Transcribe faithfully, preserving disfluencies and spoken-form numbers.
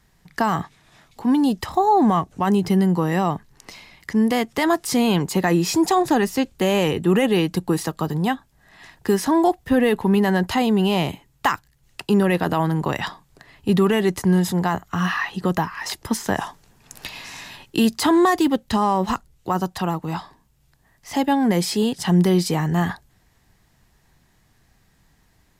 고민이 더 막 많이 되는 거예요. 근데 때마침 제가 이 신청서를 쓸 때 노래를 듣고 있었거든요. 그 선곡표를 고민하는 타이밍에 딱 이 노래가 나오는 거예요. 이 노래를 듣는 순간 아 이거다 싶었어요. 이 첫 마디부터 확 와닿더라고요. 새벽 네 시 잠들지 않아.